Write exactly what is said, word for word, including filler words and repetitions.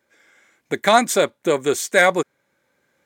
The concept of establishing